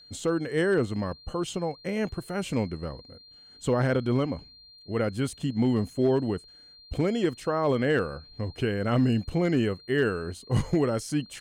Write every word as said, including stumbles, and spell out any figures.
in certain areas of my personal and professional development. So I had a dilemma. Would I just keep moving forward with plenty of trial and error, okay, and I mean plenty of errors, or would I seek